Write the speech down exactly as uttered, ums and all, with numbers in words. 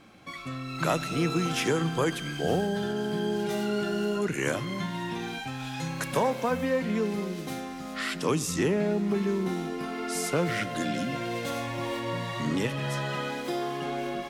Как не вычерпать моря? Кто поверил, что землю сожгли? Нет,